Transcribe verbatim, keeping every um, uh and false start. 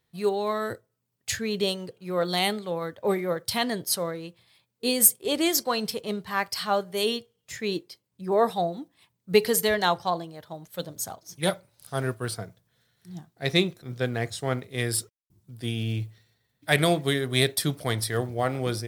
you're treating your landlord or your tenant, sorry, is it is going to impact how they treat your home because they're now calling it home for themselves. Yep, one hundred percent. Yeah. I think the next one is the, I know we, we had two points here. One was